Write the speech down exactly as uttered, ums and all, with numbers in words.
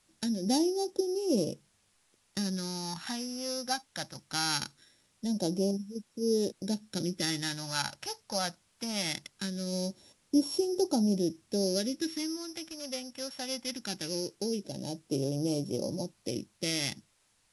あの、大学に、あの、俳優学科とか、なんか芸術学科みたいなのが結構あって、あの、出身とか見ると、割と専門的に勉強されてる方が多いかなっていうイメージを持っていて、